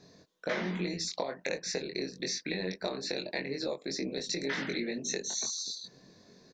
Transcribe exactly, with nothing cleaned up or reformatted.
Currently, Scott Drexel is disciplinary counsel and his office investigates grievances.